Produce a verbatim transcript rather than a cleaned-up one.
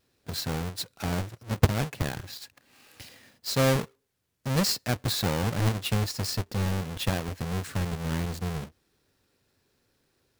episodes of the podcast. So in this episode, I had a chance to sit down and chat with a new friend of mine. His name